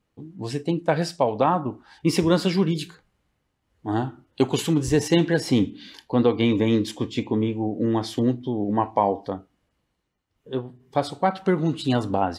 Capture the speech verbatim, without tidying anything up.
você tem que estar respaldado em segurança jurídica. Não é? Eu costumo dizer sempre assim, quando alguém vem discutir comigo um assunto, uma pauta, eu faço quatro perguntinhas básicas.